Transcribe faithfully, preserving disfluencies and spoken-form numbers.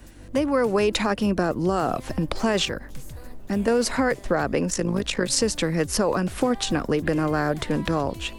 They were away talking about love and pleasure, and those heart-throbbings in which her sister had so unfortunately been allowed to indulge.